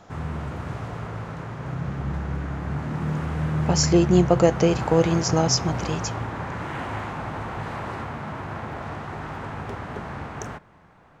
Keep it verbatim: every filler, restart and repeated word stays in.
последний богатырь корень зла смотреть.